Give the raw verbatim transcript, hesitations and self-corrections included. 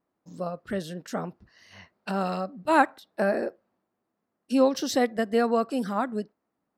uh, President Trump. Uh, but uh, he also said that they are working hard with